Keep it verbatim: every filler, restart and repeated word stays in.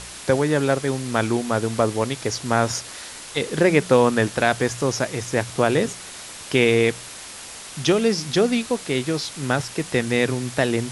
te voy a hablar de un Maluma, de un Bad Bunny, que es más eh, reggaetón, el trap, estos este, actuales, que yo les yo digo que ellos, más que tener un talento